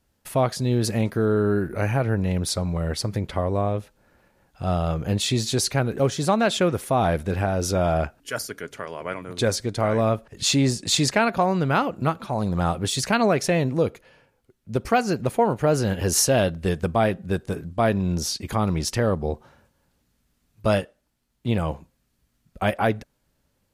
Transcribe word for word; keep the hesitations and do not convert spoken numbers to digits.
Fox News anchor. I had her name somewhere, something Tarlov. Um, and she's just kind of, oh, she's on that show, The Five, that has uh, Jessica Tarlov. I don't know. Jessica Tarlov. She's she's kind of calling them out, not calling them out, but she's kind of like saying, look, the president, the former president has said that the Biden, that the Biden's economy is terrible. But, you know, I, I,